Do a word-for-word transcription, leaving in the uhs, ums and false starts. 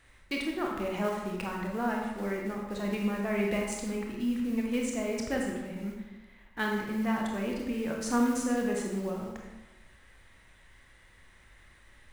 It would not be a healthy kind of life, were it not that I do my very best to make the evening of his days pleasant for him, and in that way to be of some service in the world.